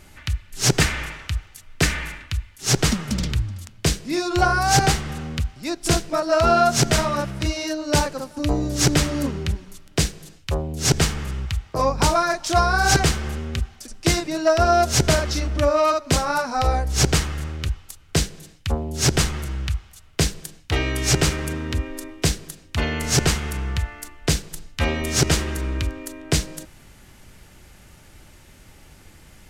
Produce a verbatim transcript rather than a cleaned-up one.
You lied, you took my love, now I feel like a fool. Oh, how I tried to give you love, but you broke my heart.